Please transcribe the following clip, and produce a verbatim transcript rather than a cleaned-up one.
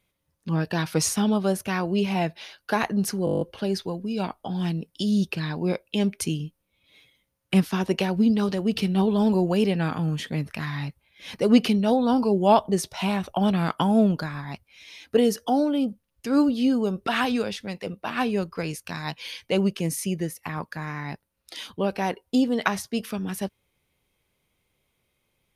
Lord God, for some of us, God, we have gotten to a place where we are on E, God. We're empty. And Father God, we know that we can no longer wait in our own strength, God. That we can no longer walk this path on our own, God. But it's only through you and by your strength and by your grace, God, that we can see this out, God. Lord God, even I speak for myself.